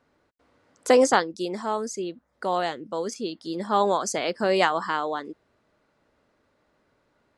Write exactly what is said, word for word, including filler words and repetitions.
精神健康是個人保持健康和社區有效運作